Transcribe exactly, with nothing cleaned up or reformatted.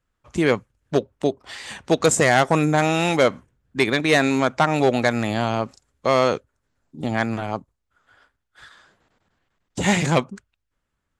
ที่แบบปลุกปลุกปลุกกระแสคนทั้งแบบเด็กนักเรียนมาตั้งวงกันเนี่ยครับก็อย่างนั้นนะครับใช่ครับ